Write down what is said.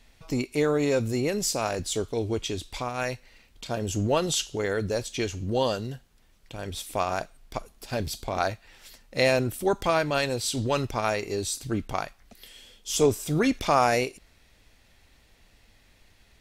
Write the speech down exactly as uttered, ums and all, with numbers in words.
the area of the inside circle, which is pi times one squared. That's just one times phi, pi, times pi. And four pi minus one pi is three pi. So three pi